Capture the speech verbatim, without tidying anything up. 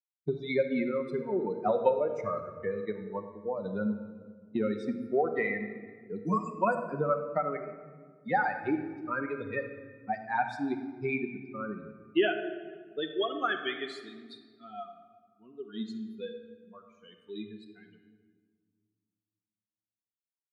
Because you got the email too, oh, elbow edge charge, okay, I'll give him one for one. And then, you know, you see the four game, you're like, what, what? And then I'm kind of like, yeah, I hate the timing of the hit. I absolutely hated the timing. Yeah. Like, one of my biggest things, uh, one of the reasons that Mark Scheifele has kind of